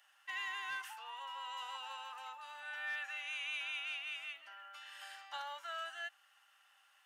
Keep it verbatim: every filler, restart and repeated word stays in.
For thee, although the